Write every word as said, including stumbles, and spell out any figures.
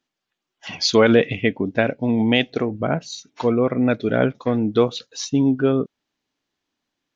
Suele ejecutar un Metro Bass color natural con dos single.